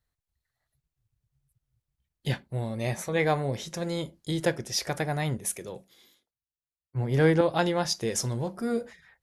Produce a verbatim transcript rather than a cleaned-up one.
いや、もうね、それがもう人に言いたくて仕方がないんですけど、もういろいろありまして、その僕